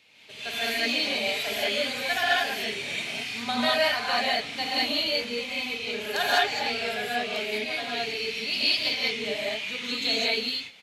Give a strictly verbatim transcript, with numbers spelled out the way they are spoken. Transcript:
सही है, सही है, मगर अगर कहीं ये देते हैं कि रिजल्ट चाहिए, रिजल्ट चाहिए, जो की जाएगी